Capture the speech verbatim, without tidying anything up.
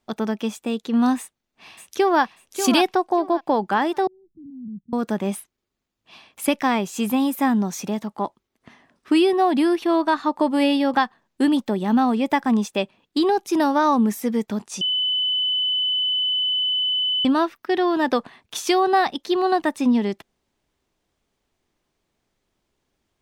お届けしていきます。今日は知床五湖ガイドボートです。世界自然遺産の知床、冬の流氷が運ぶ栄養が海と山を豊かにして命の輪を結ぶ土地。シマフクロウなど希少な生き物たちによる